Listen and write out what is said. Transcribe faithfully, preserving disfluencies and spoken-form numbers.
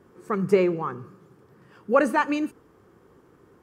from day one. What does that mean?